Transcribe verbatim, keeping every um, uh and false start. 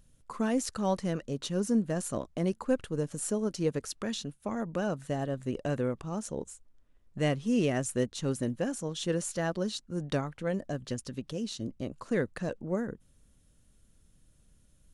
Christ called him a chosen vessel and equipped with a facility of expression far above that of the other apostles, that he, as the chosen vessel, should establish the doctrine of justification in clear-cut words.